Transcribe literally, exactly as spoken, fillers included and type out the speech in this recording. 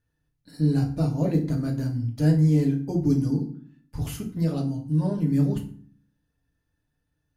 La parole est à Madame Danièle Obono, pour soutenir l'amendement numéro